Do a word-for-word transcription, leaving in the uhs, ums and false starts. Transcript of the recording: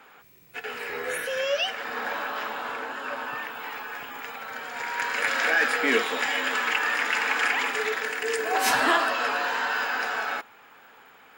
That's beautiful.